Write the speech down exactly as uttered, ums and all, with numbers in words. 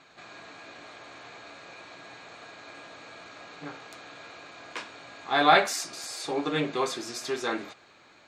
Yeah. I like soldering those resistors and